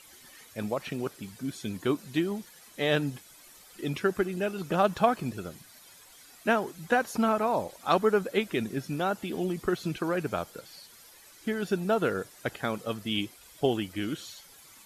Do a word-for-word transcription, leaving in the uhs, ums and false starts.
and watching what the goose and goat do, and interpreting that as God talking to them. Now, that's not all. Albert of Aiken is not the only person to write about this. Here's another account of the Holy Goose,